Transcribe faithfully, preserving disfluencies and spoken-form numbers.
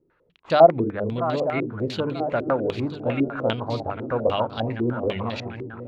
चार भुरग्यांमदलो एक विसर्ग ताका वहीद अली खान हो धाकटो भाव आनी दोन भयणी आशिल्ल्यो.